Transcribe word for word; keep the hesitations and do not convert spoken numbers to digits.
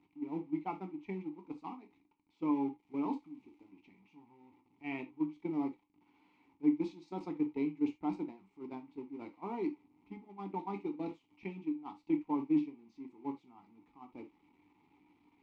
you know, we got them to change the look of Sonic. So what else can we get them to change? Mm-hmm. And we're just gonna like, like this is such like a dangerous precedent for them to be like, all right, people might don't like it, let's change it, and not stick to our vision and see if it works or not in the context.